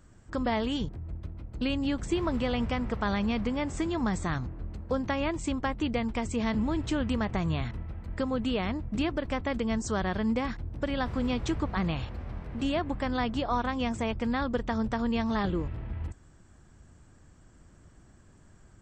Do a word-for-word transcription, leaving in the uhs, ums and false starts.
Kembali. Lin Yuxi menggelengkan kepalanya dengan senyum masam. Untaian simpati dan kasihan muncul di matanya. Kemudian, dia berkata dengan suara rendah, perilakunya cukup aneh. Dia bukan lagi orang yang saya kenal bertahun-tahun yang lalu.